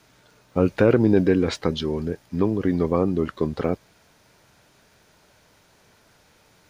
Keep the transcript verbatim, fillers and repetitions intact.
Al termine della stagione, non rinnovando il contratto